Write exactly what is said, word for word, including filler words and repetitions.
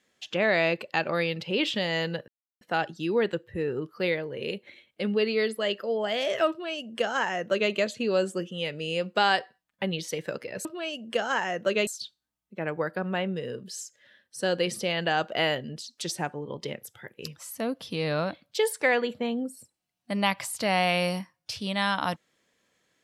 Derek at orientation thought you were the poo, clearly. And Whittier's like, what? Oh my God. Like, I guess he was looking at me, but I need to stay focused. Oh my God. Like, I, I gotta work on my moves. So they stand up and just have a little dance party. So cute. Just girly things. The next day, Tina